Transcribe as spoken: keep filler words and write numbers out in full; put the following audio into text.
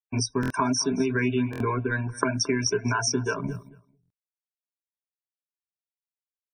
were constantly raiding the northern frontiers of Macedonia.